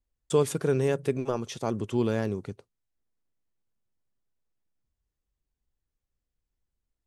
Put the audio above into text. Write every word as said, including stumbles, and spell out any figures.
بس هو الفكرة ان هي بتجمع ماتشات على البطولة يعني وكده.